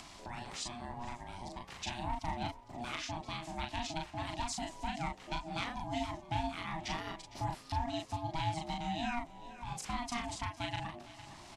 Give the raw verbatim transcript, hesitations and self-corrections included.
Royal Center or whatever it is, but January thirtieth, National Plan for Migration. And I guess we figure that now that we have been at our jobs for thirty full days of the new year, it's kind of time to start thinking about it.